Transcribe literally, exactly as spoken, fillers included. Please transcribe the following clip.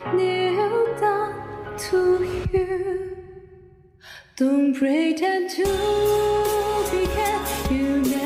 kneel down to you. Don't pretend to be care. You